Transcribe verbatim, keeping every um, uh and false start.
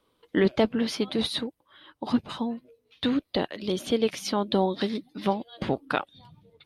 Le tableau ci-dessous reprend toutes les sélections d'Henri van Poucke.